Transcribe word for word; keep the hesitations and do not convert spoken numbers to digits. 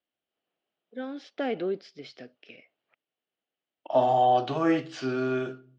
フランス対ドイツでしたっけ？ああ、ドイツ